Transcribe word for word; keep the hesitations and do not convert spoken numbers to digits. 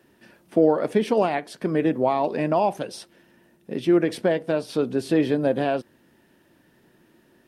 for official acts committed while in office. As you would expect, that's a decision that has